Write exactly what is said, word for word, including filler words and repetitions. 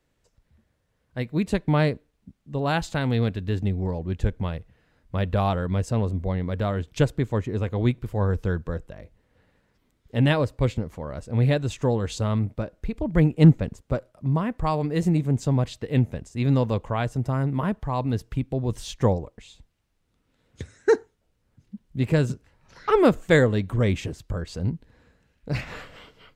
Like, we took my, the last time we went to Disney World, we took my, my daughter, my son wasn't born yet, my daughter was just before, she it was like a week before her third birthday. And that was pushing it for us. And we had the stroller some, but people bring infants. But my problem isn't even so much the infants, even though they'll cry sometimes. My problem is people with strollers. Because I'm a fairly gracious person.